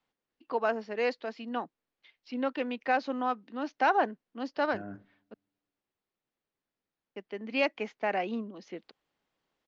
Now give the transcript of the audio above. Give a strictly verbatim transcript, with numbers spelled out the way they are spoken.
vas a hacer esto, así no, sino que en mi caso no, no estaban, no estaban, Ah, que tendría que estar ahí, ¿no es cierto?